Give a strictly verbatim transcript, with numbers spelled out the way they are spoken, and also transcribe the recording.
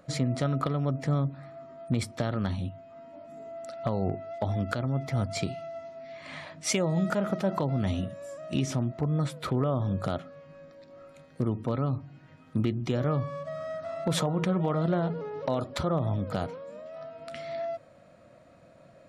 सिंचन कले मध्य निस्तार नाही आ अहंकार मध्य अछि से अहंकार कथा कहू नाही ई संपूर्ण स्थूल अहंकार रूपर विद्यार और सबुठार बड़ है अर्थर अहंकार